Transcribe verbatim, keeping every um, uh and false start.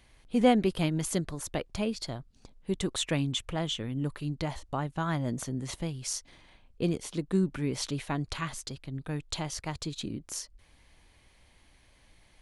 He then became a simple spectator, who took strange pleasure in looking death by violence in the face, in its lugubriously fantastic and grotesque attitudes.